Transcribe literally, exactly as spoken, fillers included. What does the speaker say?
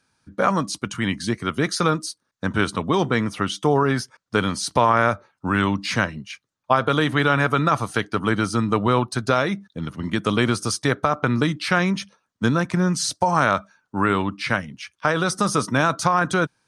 balance between executive excellence and personal well-being through stories that inspire real change. I believe we don't have enough effective leaders in the world today, and if we can get the leaders to step up and lead change, then they can inspire real change. Hey listeners, it's now time to